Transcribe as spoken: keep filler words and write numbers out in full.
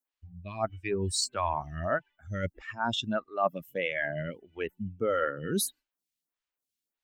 vaudeville star, her passionate love affair with Burrs,